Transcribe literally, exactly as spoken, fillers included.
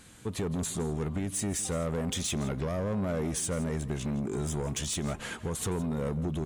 odnosno u vrbici sa venčićima na glavama i sa neizbežnim zvončićima. U ostalom budu